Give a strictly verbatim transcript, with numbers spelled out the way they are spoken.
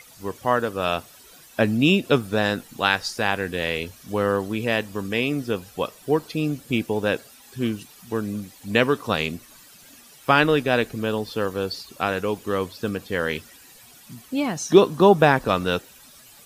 were part of a a neat event last Saturday where we had remains of what fourteen people that who were never claimed. Finally got a committal service out at Oak Grove Cemetery. Yes. Go go back on this.